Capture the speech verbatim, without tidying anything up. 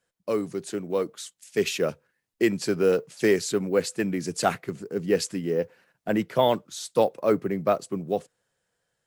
Overton, Wokes, Fisher into the fearsome West Indies attack of, of yesteryear. And he can't stop opening batsmen waft